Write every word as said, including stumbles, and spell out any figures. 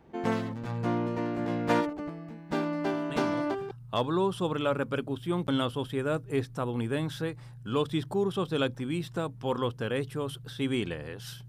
Habló sobre la repercusión en la sociedad estadounidense los discursos del activista por los derechos civiles.